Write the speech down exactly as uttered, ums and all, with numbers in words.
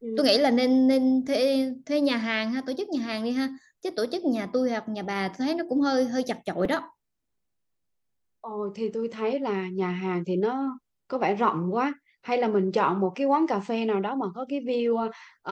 Tôi Ừ. nghĩ là nên nên thuê thuê nhà hàng ha, tổ chức nhà hàng đi ha, chứ tổ chức nhà tôi hoặc nhà bà tôi thấy nó cũng hơi hơi chật chội đó. Ồ, thì tôi thấy là nhà hàng thì nó có vẻ rộng quá, hay là mình chọn một cái quán cà phê nào đó mà có cái view